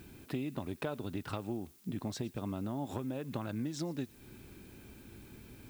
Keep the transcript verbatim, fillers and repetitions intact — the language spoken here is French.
dans le cadre des travaux du Conseil permanent, remettre dans la maison des